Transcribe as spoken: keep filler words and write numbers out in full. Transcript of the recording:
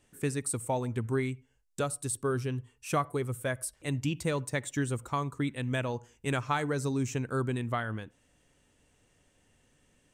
physics of falling debris, dust dispersion, shockwave effects, and detailed textures of concrete and metal in a high-resolution urban environment.